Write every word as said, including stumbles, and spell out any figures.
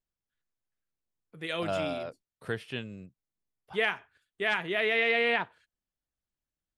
The O G uh, Christian. Yeah, yeah, yeah, yeah, yeah, yeah, yeah.